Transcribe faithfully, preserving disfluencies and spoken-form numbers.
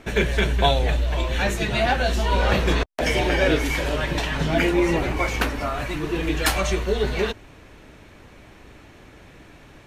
Oh. I said they have that something like this. I didn't even want to question. I think we're doing a good job. Actually, hold it.